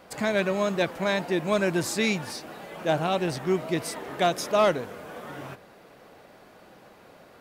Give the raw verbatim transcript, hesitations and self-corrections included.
It's kind of the one that planted one of the seeds that how this group gets got started.